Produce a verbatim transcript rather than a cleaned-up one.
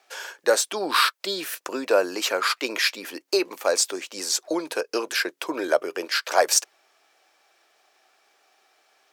Dass du, stiefbrüderlicher Stinkstiefel, ebenfalls durch dieses unterirdische Tunnellabyrinth streifst,